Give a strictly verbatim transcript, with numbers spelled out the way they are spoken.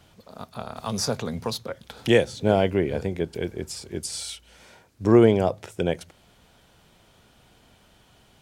uh, unsettling prospect. Yes, no, I agree. I think it, it, it's it's brewing up the next